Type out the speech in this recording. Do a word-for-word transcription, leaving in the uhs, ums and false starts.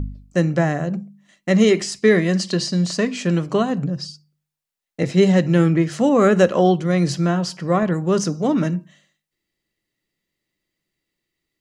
than bad, and he experienced a sensation of gladness. If he had known before that Oldring's masked rider was a woman,